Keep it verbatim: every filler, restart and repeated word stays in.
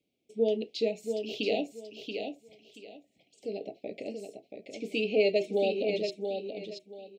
one just one here, just one here, here. Just gonna let that focus. Let that focus. You can see here. There's one. Here, there's one. I'm just one.